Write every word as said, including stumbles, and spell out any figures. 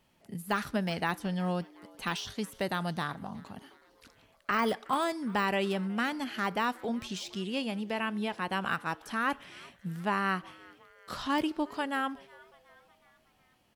زخم معدتون رو تشخیص بدم و درمان کنم. الان برای من هدف اون پیشگیریه، یعنی برم یه قدم عقب‌تر و کاری بکنم